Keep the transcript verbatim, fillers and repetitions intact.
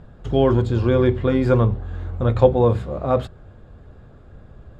scored, which is really pleasing, and, and a couple of abs